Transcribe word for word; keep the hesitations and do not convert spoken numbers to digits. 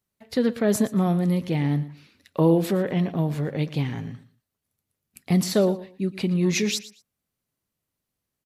to the present moment again, over and over again. And so you can use your